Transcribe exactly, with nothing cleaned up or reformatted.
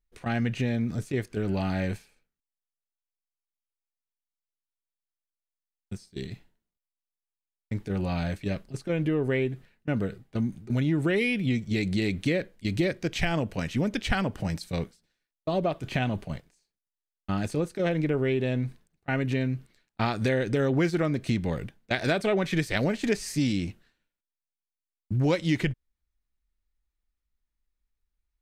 Primeagen. Let's see if they're live. Let's see. I think they're live. Yep. Let's go ahead and do a raid. Remember, the when you raid, you you you get you get the channel points. You want the channel points, folks. It's all about the channel points. Uh, so let's go ahead and get a raid in. Primeagen. Uh, they're they're a wizard on the keyboard. That, that's what I want you to see. I want you to see what you could